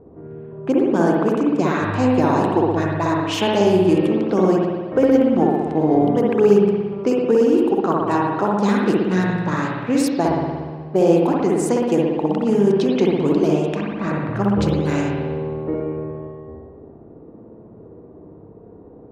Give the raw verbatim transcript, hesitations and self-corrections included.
Kính mời quý khán giả theo dõi cuộc hòa đàm sau đây giữa chúng tôi với linh mục Vũ Minh Nguyên, tuyên úy của cộng đồng Công giáo Việt Nam tại Brisbane về quá trình xây dựng cũng như chương trình buổi lễ khánh thành công trình này.